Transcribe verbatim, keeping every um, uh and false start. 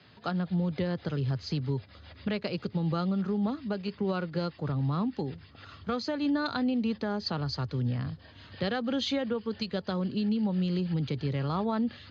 Anak muda terlihat sibuk. Mereka ikut membangun rumah bagi keluarga kurang mampu. Roselina Anindita salah satunya. Dara berusia dua puluh tiga tahun ini memilih menjadi relawan